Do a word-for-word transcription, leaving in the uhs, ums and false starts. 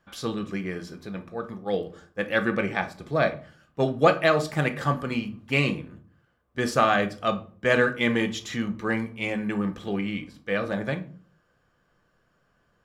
Absolutely is. It's an important role that everybody has to play. But what else can a company gain besides a better image to bring in new employees? Bales, anything?